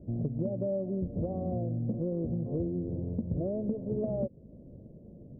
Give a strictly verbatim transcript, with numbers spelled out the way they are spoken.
Together we climb hills and trees, land of love.